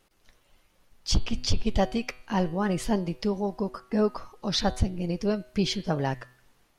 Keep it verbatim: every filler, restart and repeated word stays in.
Txiki-txikitatik alboan izan ditugu guk geuk osatzen genituen pisu taulak.